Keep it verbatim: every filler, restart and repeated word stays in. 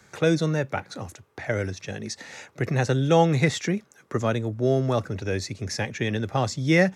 clothes on their backs after perilous journeys. Britain has a long history of providing a warm welcome to those seeking sanctuary, and in the past year,